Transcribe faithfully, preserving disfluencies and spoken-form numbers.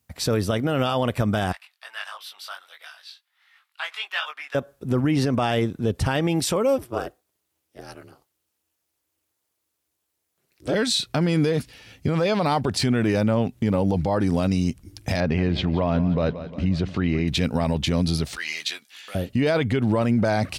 So he's like, no, no, no, I want to come back. And that helps him sign other guys. I think that would be the the reason by the timing, sort of. But, yeah, I don't know. There's, I mean, they, you know, they have an opportunity. I know, you know, Lombardi Lenny had his run, but he's a free agent. Ronald Jones is a free agent. Right. You had a good running back